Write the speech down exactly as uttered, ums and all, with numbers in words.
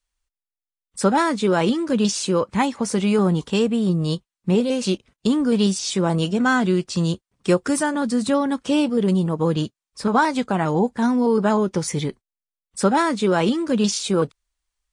ソバージュはイングリッシュを逮捕するように警備員に命令し、イングリッシュは逃げ回るうちに玉座の頭上のケーブルに登り、ソバージュから王冠を奪おうとする。ソバージュはイングリッシュを